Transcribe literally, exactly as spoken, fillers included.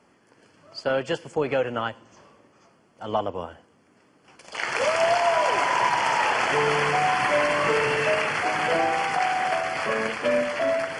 So just before we go tonight, a lullaby.